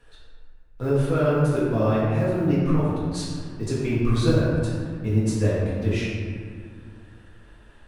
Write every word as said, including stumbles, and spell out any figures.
and affirmed that by heavenly providence it had been preserved in its then condition.